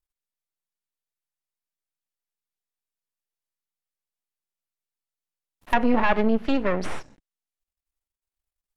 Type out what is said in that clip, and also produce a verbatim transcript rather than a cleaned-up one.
Have you had any fevers?